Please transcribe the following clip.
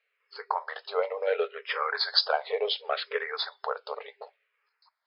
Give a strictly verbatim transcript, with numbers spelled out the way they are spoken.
Se convirtió en uno de los luchadores extranjeros más queridos en Puerto Rico.